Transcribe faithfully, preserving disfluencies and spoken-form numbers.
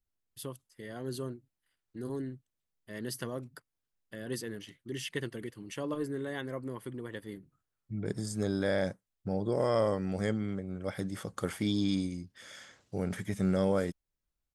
مايكروسوفت، هي امازون، نون، آه، نستا باج، آه، ريز انرجي. دول الشركات اللي متارجتهم ان شاء الله باذن الله، يعني ربنا يوفقنا واحنا فيهم. بإذن الله. موضوع مهم إن الواحد يفكر فيه، وإن فكرة إن هو